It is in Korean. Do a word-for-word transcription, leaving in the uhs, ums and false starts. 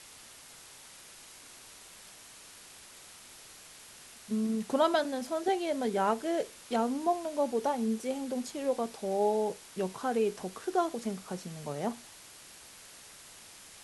음, 그러면은 선생님은 약을, 약 먹는 것보다 인지행동 치료가 더 역할이 더 크다고 생각하시는 거예요?